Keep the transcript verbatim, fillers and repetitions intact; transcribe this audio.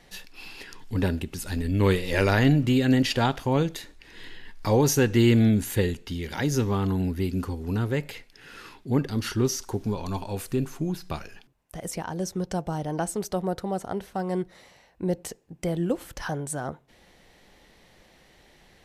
Und dann gibt es eine neue Airline, die an den Start rollt. Außerdem fällt die Reisewarnung wegen Corona weg. Und am Schluss gucken wir auch noch auf den Fußball. Da ist ja alles mit dabei. Dann lass uns doch mal, Thomas, anfangen mit der Lufthansa.